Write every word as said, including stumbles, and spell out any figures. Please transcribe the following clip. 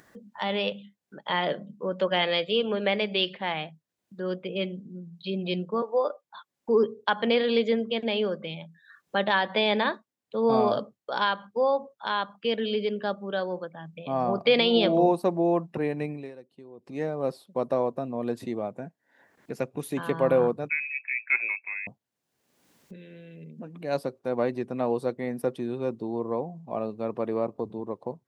अरे अ, वो तो कहना चाहिए म मैंने देखा है दो तीन जिन जिनको वो कु अपने रिलीजन के नहीं होते हैं, बट आते हैं ना तो वो हाँ आपको आपके रिलीजन का पूरा वो बताते हैं, हाँ, होते नहीं वो है वो वो। सब वो ट्रेनिंग ले रखी होती है, बस पता होता नॉलेज की बात है कि सब कुछ सीखे पड़े हाँ। होते हैं। हुँ। बट क्या सकते हैं भाई, जितना हो सके इन सब चीज़ों से दूर रहो और घर परिवार को दूर रखो।